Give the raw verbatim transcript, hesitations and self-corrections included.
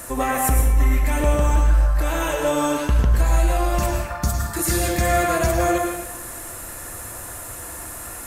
Tú vas a sentir calor, calor, calor, que si le queda la bola.